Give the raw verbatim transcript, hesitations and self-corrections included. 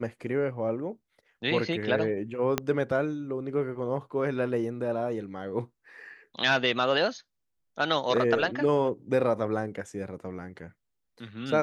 me escribes o algo, Sí, sí, claro. porque yo de metal lo único que conozco es la leyenda de Alada y el mago. Ah, ¿de Mago de Oz? Ah, no, o Rata Eh, Blanca. no, de Rata Blanca, sí, de Rata Blanca. O Ujú, sea,